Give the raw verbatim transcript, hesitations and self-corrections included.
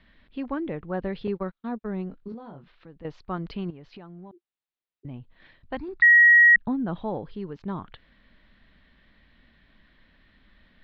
He wondered whether he were harboring love for this spontaneous young woman, but on the whole he was not.